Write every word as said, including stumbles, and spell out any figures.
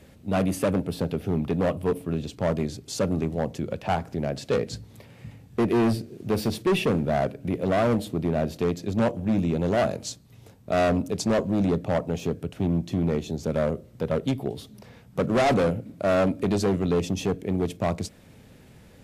ninety-seven percent of whom did not vote for religious parties, suddenly want to attack the United States. It is the suspicion that the alliance with the United States is not really an alliance. Um, it's not really a partnership between two nations that are, that are equals, but rather um, it is a relationship in which Pakistan